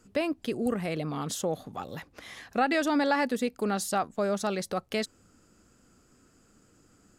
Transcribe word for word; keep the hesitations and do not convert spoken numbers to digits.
penkki urheilemaan sohvalle. Radio Suomen lähetysikkunassa voi osallistua keskusteluun.